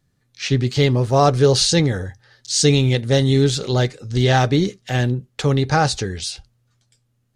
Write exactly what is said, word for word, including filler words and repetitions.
She became a vaudeville singer, singing at venues like The Abbey and Tony Pastor's.